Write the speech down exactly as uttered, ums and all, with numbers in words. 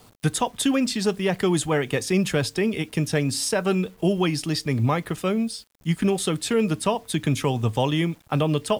The top two inches of the Echo is where it gets interesting. It contains seven always listening microphones. You can also turn the top to control the volume, and on the top